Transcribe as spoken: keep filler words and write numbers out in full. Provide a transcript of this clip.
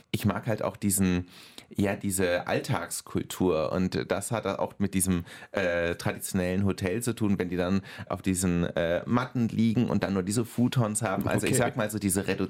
ich mag halt auch diesen, ja, diese Alltagskultur und das hat auch mit diesem äh, traditionellen Hotel zu tun, wenn die dann auf diesen äh, Matten liegen und dann nur diese Futons haben. Also okay. ich sag mal so diese reduzierte